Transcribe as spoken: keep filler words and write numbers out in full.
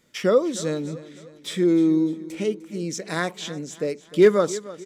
chosen to take these actions that give us